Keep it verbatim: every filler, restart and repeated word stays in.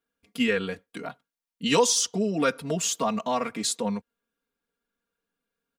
kiellettyä. Jos kuulet mustan arkiston